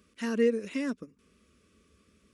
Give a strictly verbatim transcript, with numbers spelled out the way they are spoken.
How did it happen?